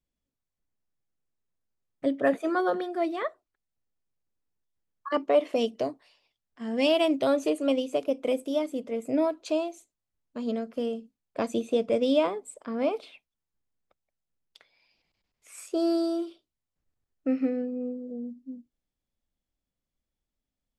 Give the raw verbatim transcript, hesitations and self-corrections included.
¿El próximo domingo ya? Ah, perfecto. A ver, entonces me dice que tres días y tres noches. Imagino que casi siete días. A ver. Sí. Ujú.